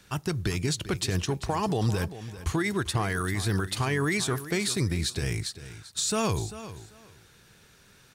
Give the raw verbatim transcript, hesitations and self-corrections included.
Not the biggest potential problem that pre-retirees and retirees are facing these days. So,